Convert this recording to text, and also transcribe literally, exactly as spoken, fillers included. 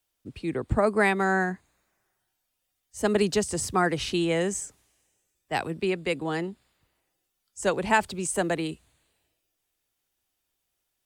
computer programmer, somebody just as smart as she is. That would be a big one. So it would have to be somebody